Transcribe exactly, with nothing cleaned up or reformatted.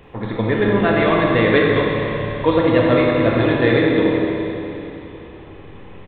Porque se convierte en una neones de evento, cosa que ya sabéis que las neones de evento